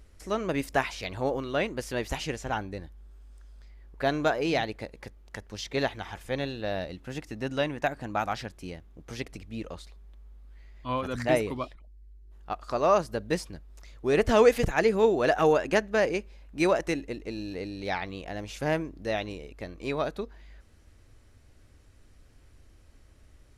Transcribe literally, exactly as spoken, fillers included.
اصلا ما بيفتحش، يعني هو اونلاين بس ما بيفتحش رساله عندنا. وكان بقى ايه يعني ك- كانت كانت مشكله، احنا حرفيا البروجكت الديدلاين بتاعه كان بعد عشر ايام، وبروجكت كبير اصلا. اه دبسكوا فتخيل. بقى. آه خلاص دبسنا، ويا ريتها وقفت عليه هو. لا هو جت بقى ايه، جه وقت ال ال ال ال يعني انا مش فاهم ده يعني كان ايه وقته.